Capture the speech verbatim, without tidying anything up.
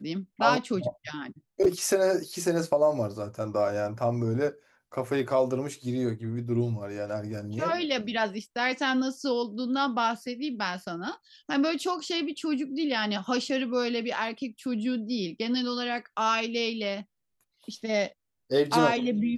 diyeyim. Daha Ama, çocuk yani. İki sene, iki senesi falan var zaten daha yani. Tam böyle kafayı kaldırmış giriyor gibi bir durum var yani ergenliğe. Şöyle biraz istersen nasıl olduğundan bahsedeyim ben sana. Hani böyle çok şey bir çocuk değil yani. Haşarı böyle bir erkek çocuğu değil. Genel olarak aileyle işte Evcil aile büyük